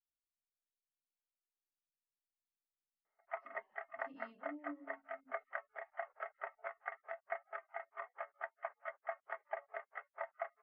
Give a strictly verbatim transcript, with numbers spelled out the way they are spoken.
Chị cũng